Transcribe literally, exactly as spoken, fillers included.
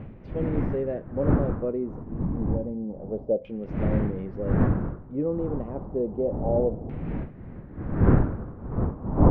It's funny you say that. One of my buddies' wedding reception was telling me, he's like, you don't even have to get all of